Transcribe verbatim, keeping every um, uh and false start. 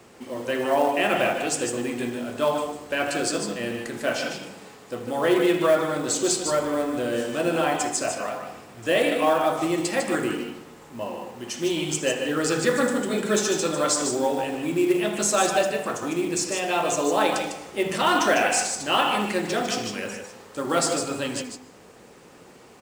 or they were all Anabaptists. They believed in adult baptism and confession. The Moravian Brethren, the Swiss Brethren, the Mennonites, et cetera. They are of the integrity mode, which means that there is a difference between Christians and the rest of the world, and we need to emphasize that difference. We need to stand out as a light in contrast, not in conjunction with, the rest of the things.